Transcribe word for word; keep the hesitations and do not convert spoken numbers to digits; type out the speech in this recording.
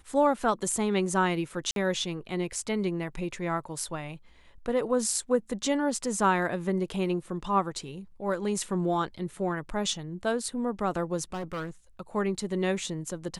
Flora felt the same anxiety for cherishing and extending their patriarchal sway, but it was with the generous desire of vindicating from poverty, or at least from want and foreign oppression, those whom her brother was by birth, according to the notions of the